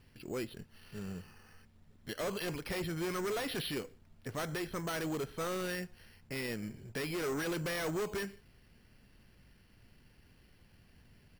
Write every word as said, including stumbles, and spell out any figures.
situation. Mm-hmm. The other implications in a relationship. If I date somebody with a son and they get a really bad whooping,